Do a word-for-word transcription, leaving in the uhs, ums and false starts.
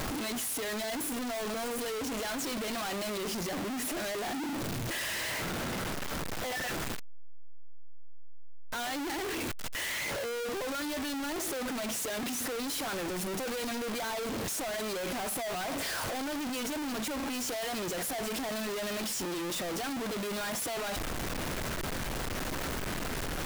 kurmak istiyorum. Yani sizin olduğunuzla yaşayacağım şey benim annem yaşayacak muhtemelen. Aynen. Polonya'da üniversite okumak istiyorum. Psikoloji şu an hedefim. Tabii önümde bir ay sonra bir Y K S var. Ona bir gireceğim ama çok bir işe yaramayacak. Sadece kendimi denemek için girmiş olacağım. Burada bir üniversiteye başlayacağım.